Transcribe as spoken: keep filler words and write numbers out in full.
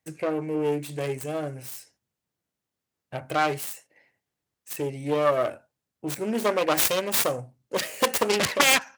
que é o meu eu de dez anos atrás, seria... Os números da Mega Sena são... Eu tô brincando.